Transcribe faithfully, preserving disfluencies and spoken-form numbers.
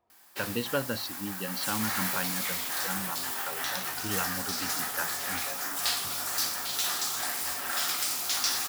També es va decidir llançar una campanya teoritzant la mortalitat i la morbiditat interna.